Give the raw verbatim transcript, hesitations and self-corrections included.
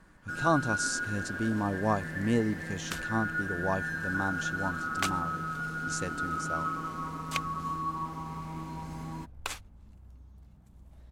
I can't ask her to be my wife merely because she can't be the wife of the man she wanted to marry, he said to himself.